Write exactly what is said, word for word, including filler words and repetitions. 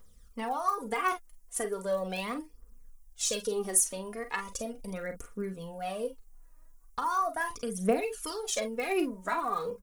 "Now all that," said the little man, shaking his finger at him in a reproving way, "all that is very foolish and very wrong.